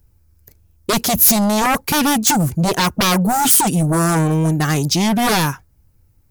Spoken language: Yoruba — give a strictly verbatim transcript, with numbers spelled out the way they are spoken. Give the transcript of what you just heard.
Èkìtì ni ó kéré jù ní apá gúúsù ìwọ̀ oòrùn Nàìjíríà.